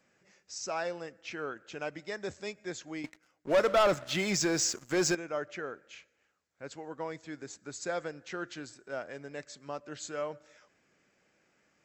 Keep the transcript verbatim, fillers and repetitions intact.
silent church. And I began to think this week, what about if Jesus visited our church? That's what we're going through, this, the seven churches uh, in the next month or so.